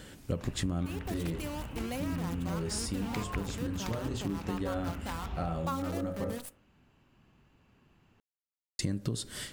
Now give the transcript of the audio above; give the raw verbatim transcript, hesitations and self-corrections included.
aproximadamente novecientos pesos mensuales, y ahorita ya a una buena parte